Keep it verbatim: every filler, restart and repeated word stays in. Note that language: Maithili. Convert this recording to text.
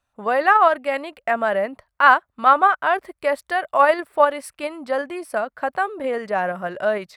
वोय्ला ऑर्गेनिक ऐमारैंथ आ Mamaearth castor oil for skin जल्दीसँ खतम भेल जा रहल अछि।